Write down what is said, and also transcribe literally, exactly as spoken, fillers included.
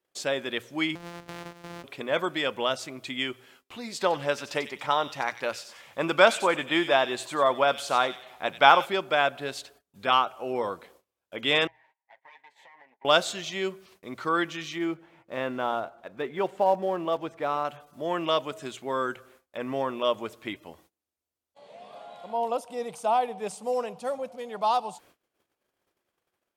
say that if we can ever be a blessing to you, please don't hesitate to contact us. And the best way to do that is through our website at battlefield baptist dot org. Again, I pray this sermon blesses you, encourages you, and uh, that you'll fall more in love with God, more in love with His Word, and more in love with people. Come on, let's get excited this morning. Turn with me in your Bibles.